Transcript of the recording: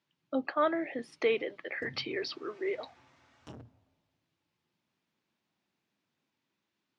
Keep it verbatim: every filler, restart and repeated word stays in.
O'Connor has stated that her tears were real.